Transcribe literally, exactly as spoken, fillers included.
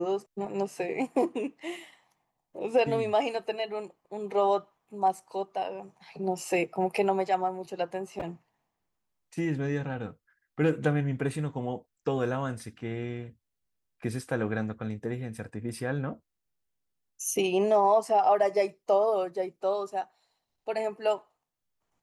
todos, no, no sé. O sea, no me Sí. imagino tener un, un robot mascota. Ay, no sé, como que no me llama mucho la atención. Sí, es medio raro. Pero también me impresionó como todo el avance que, que se está logrando con la inteligencia artificial, ¿no? Sí, no, o sea, ahora ya hay todo, ya hay todo. O sea, por ejemplo.